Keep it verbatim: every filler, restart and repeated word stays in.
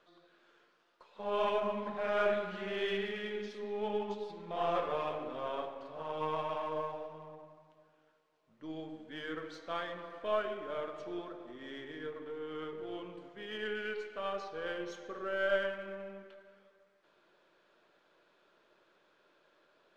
Komm, Herr Jesus, Maranatha. Du wirbst dein Feuer zur Erde und willst, dass es brennt.